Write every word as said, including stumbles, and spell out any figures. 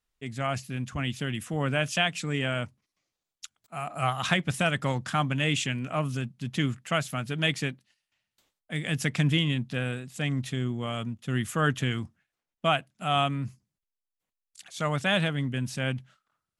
exhausted in twenty thirty-four. That's actually a, a, a hypothetical combination of the, the two trust funds. It makes it, it's a convenient uh, thing to um, to refer to. But um, so with that having been said,